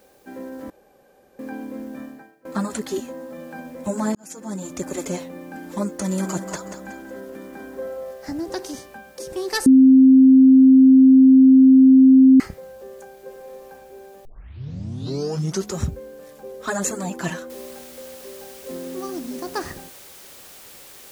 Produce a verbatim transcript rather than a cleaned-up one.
あの時お前がそばにいてくれて本当によかった。あの時君がもう二度と話さないから。もう二度と